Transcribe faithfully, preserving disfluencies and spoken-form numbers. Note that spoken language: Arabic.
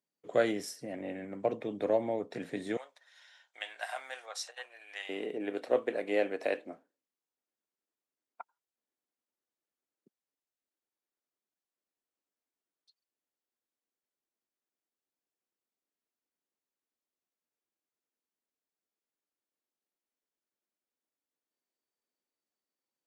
كويس، يعني لإن برضه الدراما والتلفزيون من أهم الوسائل اللي اللي بتربي الأجيال بتاعتنا.